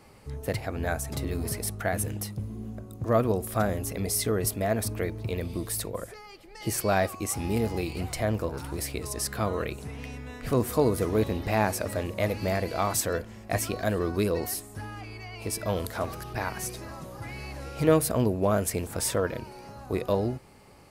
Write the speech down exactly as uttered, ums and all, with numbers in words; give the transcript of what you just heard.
that have nothing to do with his present. Rodwell finds a mysterious manuscript in a bookstore. His life is immediately entangled with his discovery. He will follow the written path of an enigmatic author as he unreveals his own complex past. He knows only one thing for certain: we all